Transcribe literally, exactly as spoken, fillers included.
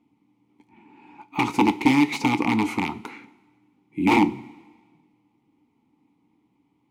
Achter de kerk staat Anne Frank, jong.